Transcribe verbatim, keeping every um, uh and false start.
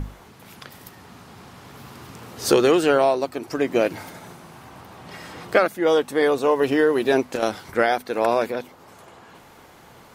So those are all looking pretty good. Got a few other tomatoes over here we didn't uh, graft at all. I got